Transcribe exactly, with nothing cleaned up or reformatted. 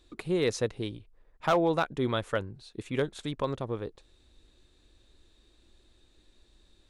"Look here," said he, "how will that do, my friends, if you don't sleep on the top of it?"